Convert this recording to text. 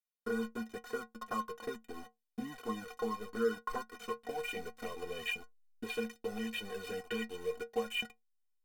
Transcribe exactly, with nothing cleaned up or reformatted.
There has been success with palpitation, usually for the very purpose of forcing a combination. This explanation is a begging of the question.